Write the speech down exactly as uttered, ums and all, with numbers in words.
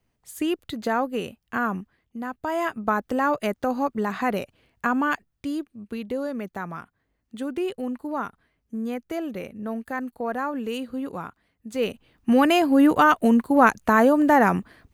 shift ᱡᱟᱣᱜᱮ ᱟᱢ ᱱᱟᱯᱟᱭᱟᱜ ᱵᱟᱛᱞᱟᱣ ᱮᱛᱚᱦᱚᱵ ᱞᱟᱦᱟᱨᱮ ᱟᱢᱟᱜ ᱴᱤᱯ ᱵᱤᱰᱟᱹᱣᱮ ᱢᱮᱛᱟᱢᱟ, ᱡᱩᱫᱤ ᱩᱱᱠᱩᱣᱟᱜ ᱧᱮᱛᱮᱞ ᱨᱮ ᱱᱚᱝᱠᱟᱱ ᱠᱚᱨᱟᱣ ᱞᱟᱹᱭ ᱦᱩᱭᱩᱜᱼᱟ ᱡᱮ ᱢᱚᱱᱮ ᱦᱩᱭᱩᱜᱼᱟ ᱩᱱᱠᱩᱣᱟᱜ ᱛᱟᱭᱚᱢ ᱫᱟᱨᱟᱢ